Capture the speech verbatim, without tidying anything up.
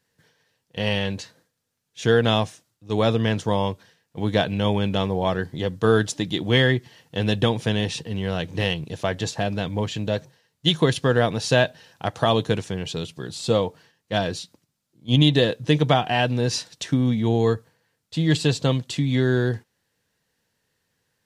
And sure enough, the weatherman's wrong. We got no wind on the water. You have birds that get wary and that don't finish, and you're like, dang, if I just had that motion duck decoy spreader out in the set, I probably could have finished those birds. So, guys, you need to think about adding this to your to your system, to your